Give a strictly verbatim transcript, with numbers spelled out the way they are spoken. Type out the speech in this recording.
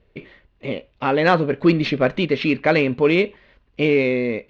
eh, ha allenato per quindici partite circa l'Empoli, e